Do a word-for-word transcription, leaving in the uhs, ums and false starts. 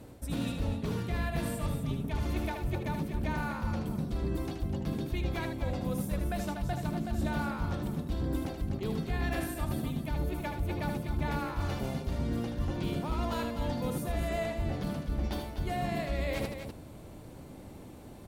Sim, eu quero é só ficar, ficar, ficar, ficar. Ficar com você, beija, beija, beija. Eu quero é só ficar, ficar, ficar, ficar. E rola com você.